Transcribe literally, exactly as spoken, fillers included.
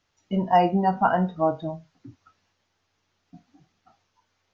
in eigener Verantwortung.